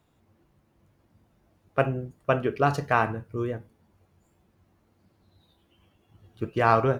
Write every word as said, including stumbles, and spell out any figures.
วันวันหยุดราชการนะรู้ยังหยุดยาวด้วย